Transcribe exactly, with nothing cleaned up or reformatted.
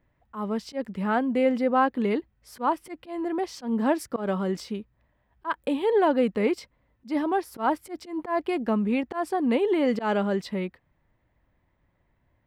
आवश्यक ध्यान देल जेबाक लेल स्वास्थ्य केन्द्रमे सङ्घर्ष कऽ रहल छी, आ एहन लगैत अछि जे हमर स्वास्थ्य चिन्ताकेँ गम्भीरतासँ नहि लेल जा रहल छैक।